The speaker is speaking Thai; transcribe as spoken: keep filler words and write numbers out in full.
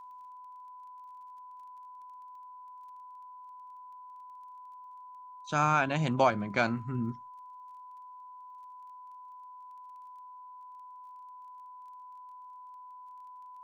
ใช่อันนี้เห็นบ่อยเหมือนกันอืม